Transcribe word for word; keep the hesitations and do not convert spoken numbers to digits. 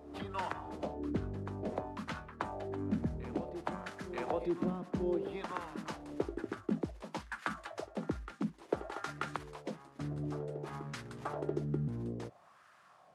κοινό. Εγώ τι θα, εγώ τι θα απογίνω.